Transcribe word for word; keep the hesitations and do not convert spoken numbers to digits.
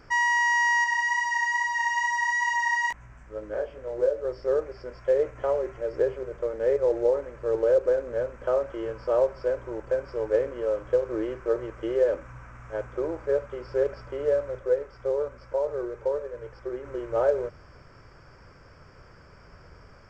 The National Weather Service in State College has issued a tornado warning for Lebanon County in south central Pennsylvania until three thirty p m At two fifty-six p m a great storm spotter reported an extremely violent